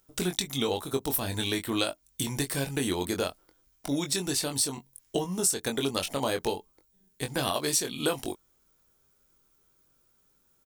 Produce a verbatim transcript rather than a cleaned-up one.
Athletic ലോകകപ്പ് ഫൈനലിലേക്കുള്ള ഇന്ത്യക്കാരന്റെ യോഗ്യത പൂജ്യം ദശാംശം ഒന്ന് സെക്കൻഡിൽ നഷ്ടമായപ്പോ എന്റെ ആവേശം എല്ലാം പോയി.